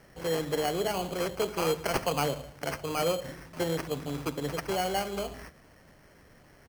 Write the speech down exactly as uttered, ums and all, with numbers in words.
de envergadura, un proyecto que es transformador, transformador de nuestro municipio. Les estoy hablando